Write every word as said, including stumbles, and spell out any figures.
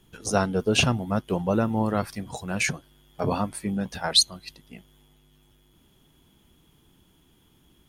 زن داداشم اومد دنبالم و رفتیم خونه‌شون و با هم فیلم ترسناک دیدیم.